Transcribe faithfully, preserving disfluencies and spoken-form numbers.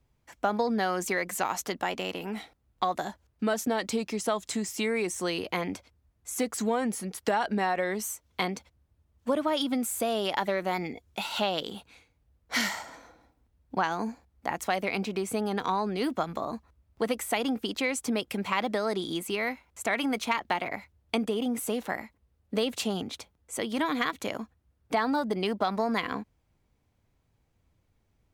Bumble knows you're exhausted by dating. All the, must not take yourself too seriously, and six one since that matters, and what do I even say other than, hey? Well, that's why they're introducing an all-new Bumble, with exciting features to make compatibility easier, starting the chat better, and dating safer. They've changed, so you don't have to. Download the new Bumble now.